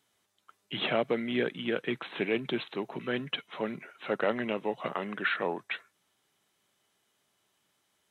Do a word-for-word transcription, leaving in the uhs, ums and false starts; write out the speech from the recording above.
Ich habe mir Ihr exzellentes Dokument von vergangener Woche angeschaut.